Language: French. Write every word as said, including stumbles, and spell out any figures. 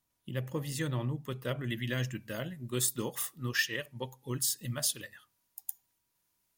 Il approvisionne en eau potable les villages de Dahl, Goesdorf, Nocher, Bockholz et Masseler.